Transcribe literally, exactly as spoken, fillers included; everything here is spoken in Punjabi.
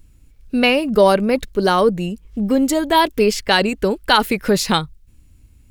ਮੈਂ ਗੋਰਮੇਟ ਪੁਲਾਓ ਦੀ ਗੁੰਝਲਦਾਰ ਪੇਸ਼ਕਾਰੀ ਤੋਂ ਕਾਫ਼ੀ ਖੁਸ਼ ਹਾਂ।